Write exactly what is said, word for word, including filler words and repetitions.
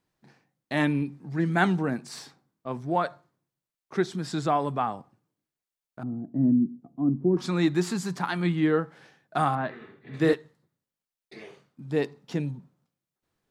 and remembrance of what Christmas is all about. Uh, and unfortunately, this is the time of year uh, that that can